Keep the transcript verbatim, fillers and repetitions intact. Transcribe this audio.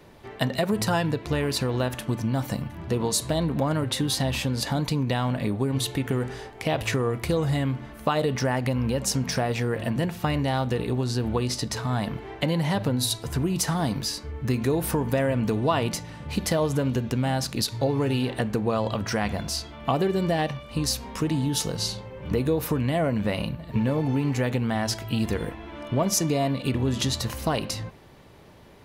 And every time the players are left with nothing, they will spend one or two sessions hunting down a Wyrmspeaker, capture or kill him, fight a dragon, get some treasure, and then find out that it was a wasted time. And it happens three times. They go for Verem the White, he tells them that Damask is already at the Well of Dragons. Other than that, he's pretty useless. They go for Narenvain, no green dragon mask either. Once again, it was just a fight.